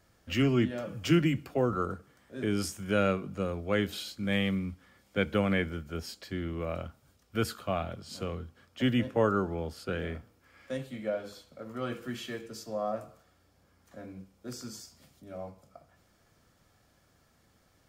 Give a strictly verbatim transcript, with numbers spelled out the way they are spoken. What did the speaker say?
Julie yep. Judy Porter is the the wife's name that donated this to uh, this cause. So Judy Porter will say, yeah. Thank you guys. I really appreciate this a lot. And this is, you know,